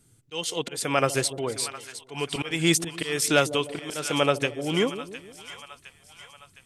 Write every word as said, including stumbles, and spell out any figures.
Dos o tres semanas después. Como tú me dijiste que es las dos primeras semanas de junio,